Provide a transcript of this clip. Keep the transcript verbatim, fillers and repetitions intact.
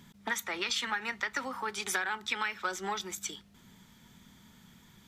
В настоящий момент это выходит за рамки моих возможностей.